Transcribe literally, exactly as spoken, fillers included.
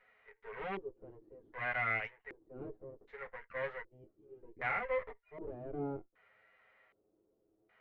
tenuto, cioè nel senso era intenzionato, stava facendo qualcosa di illegale oppure era